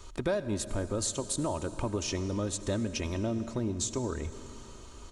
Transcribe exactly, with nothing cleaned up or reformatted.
The bad newspaper stops not at publishing the most damaging and unclean story.